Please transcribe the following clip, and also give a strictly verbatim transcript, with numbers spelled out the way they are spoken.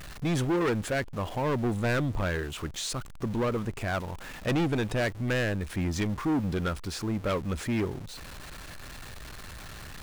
These were, in fact, the horrible vampires which sucked the blood of the cattle, and even attack man if he is imprudent enough to sleep out in the fields.